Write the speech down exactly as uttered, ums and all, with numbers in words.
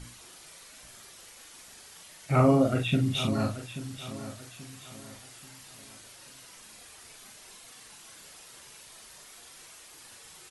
Hava açılmışsın abi.